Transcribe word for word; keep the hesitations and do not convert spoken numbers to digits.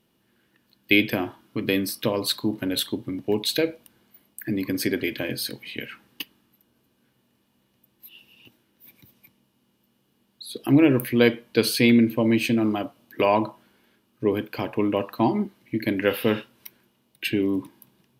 data with the install scoop and a scoop import step, and you can see the data is over here. So I'm going to reflect the same information on my blog, rohit khatol dot com. You can refer to